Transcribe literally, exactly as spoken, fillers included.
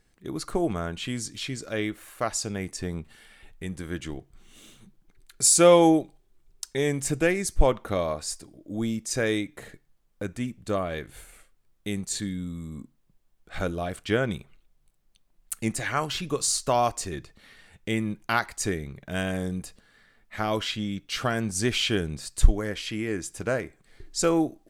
it was cool, man. She's she's a fascinating individual. So in today's podcast, we take a deep dive into her life journey, into how she got started in acting and how she transitioned to where she is today. So